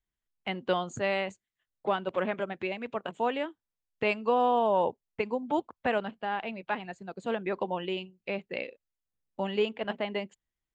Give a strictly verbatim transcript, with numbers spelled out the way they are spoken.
Entonces, cuando, por ejemplo, me piden mi portafolio, tengo, tengo un book, pero no está en mi página, sino que solo envío como un link, este, un link que no está indexado